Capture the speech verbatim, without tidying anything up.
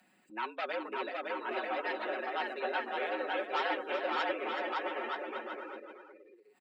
நம்பவே முடியல. அந்த